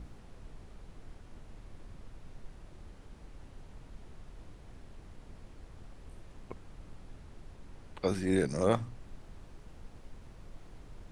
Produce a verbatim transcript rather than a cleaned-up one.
Brasilien, oder?